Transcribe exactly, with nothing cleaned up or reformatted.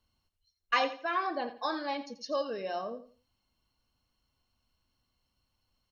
I found an online tutorial